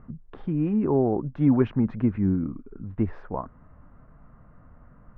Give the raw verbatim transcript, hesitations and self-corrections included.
key, or do you wish me to give you this one?